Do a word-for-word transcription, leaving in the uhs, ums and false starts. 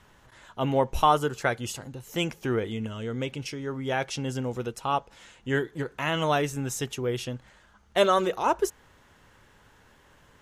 a more positive track. You're starting to think through it, you know. You're making sure your reaction isn't over the top. You're you're analyzing the situation. And on the opposite